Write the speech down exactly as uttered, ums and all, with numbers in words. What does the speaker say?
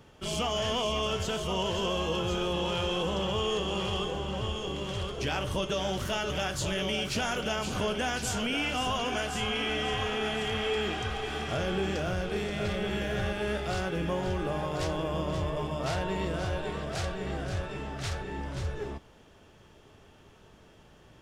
ذات خود گر خدا خلقت نمی کردم خودت می آمدی. علی علی علی مولا علی علی